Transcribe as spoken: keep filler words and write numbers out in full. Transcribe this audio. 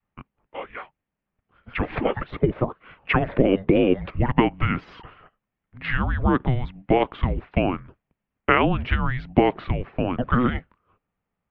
Uh, yeah. Joe Flum is over. Joe Flum bombed. What about this? Jerry Recco's Box O Fun. Al and Jerry's Box O Fun. Okay.